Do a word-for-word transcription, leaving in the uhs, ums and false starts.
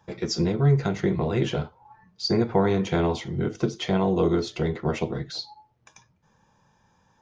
Like its neighboring country Malaysia, Singaporean channels remove the channel logos during commercial breaks.